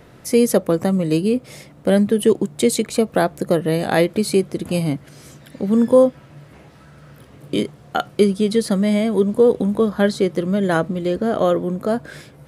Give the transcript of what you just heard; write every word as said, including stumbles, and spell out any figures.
से ही सफलता मिलेगी। परंतु जो उच्च शिक्षा प्राप्त कर रहे हैं, आईटी क्षेत्र के हैं, उनको ये जो समय है उनको उनको हर क्षेत्र में लाभ मिलेगा और उनका